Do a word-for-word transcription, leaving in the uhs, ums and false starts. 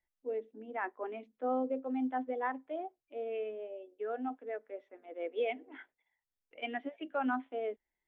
Pues mira, con esto que comentas del arte, eh, yo no creo que se me dé bien. Eh, no sé si conoces